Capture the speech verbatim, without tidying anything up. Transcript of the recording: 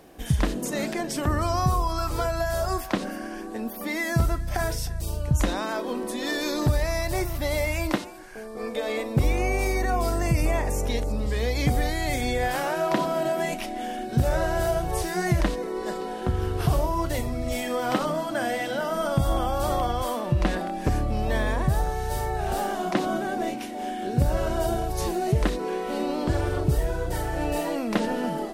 Take control of my love and feel the passion, 'cause I will do anything. Girl, you need only ask it, baby. I wanna make love to you, holding you all night long. Now I wanna make love to you, and I will not let go.